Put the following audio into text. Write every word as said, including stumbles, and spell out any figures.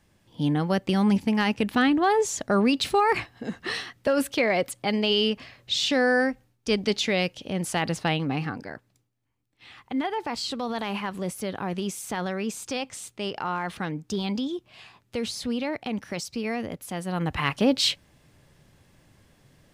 You know what the only thing I could find was, or reach for? Those carrots. And they sure did the trick in satisfying my hunger. Another vegetable that I have listed are these celery sticks. They are from Dandy. They're sweeter and crispier. It says it on the package.